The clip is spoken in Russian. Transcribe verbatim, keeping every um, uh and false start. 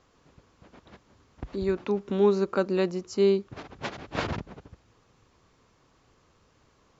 ютуб музыка для детей